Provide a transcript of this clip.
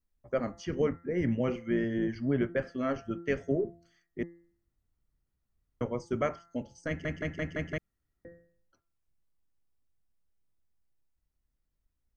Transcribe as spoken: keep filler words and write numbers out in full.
On va faire un petit roleplay et moi je vais jouer le personnage de Tero et on va se battre contre cinq